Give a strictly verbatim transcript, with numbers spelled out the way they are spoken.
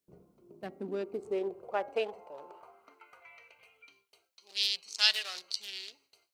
that the work is then quite tentative. We decided on two